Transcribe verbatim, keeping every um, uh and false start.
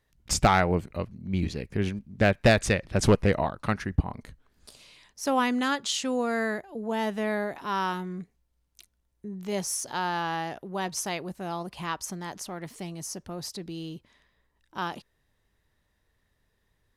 style of, of music. There's that that's it. That's what they are, country punk. So I'm not sure whether um, this uh, website with all the caps and that sort of thing is supposed to be uh,